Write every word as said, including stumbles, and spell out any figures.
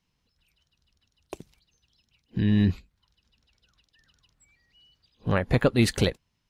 Hmm. Right, pick up these clips.